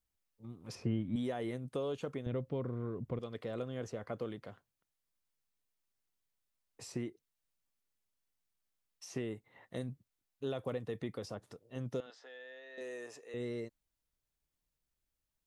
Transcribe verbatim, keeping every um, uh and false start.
Mm, sí, y ahí en todo Chapinero por, por donde queda la Universidad Católica. Sí, sí, en la cuarenta y pico, exacto. Entonces, eh,